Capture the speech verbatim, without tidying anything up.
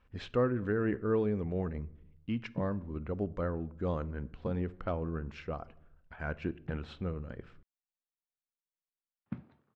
They started very early in the morning, each armed with a double-barreled gun and plenty of powder and shot, a hatchet and a snow knife.